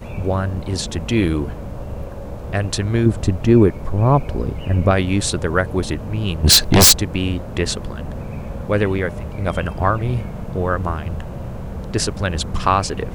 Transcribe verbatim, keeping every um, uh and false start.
one is to do, and to move to do it promptly and by use of the requisite means is to be disciplined. Whether we are thinking of an army or a mind, discipline is positive